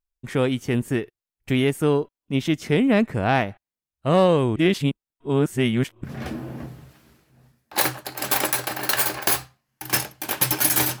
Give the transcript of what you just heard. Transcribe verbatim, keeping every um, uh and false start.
说一千次，主耶稣，你是全然可爱。哦，也许我是有。